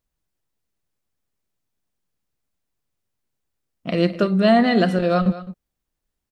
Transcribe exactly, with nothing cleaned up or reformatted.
Hai detto bene, la sapevo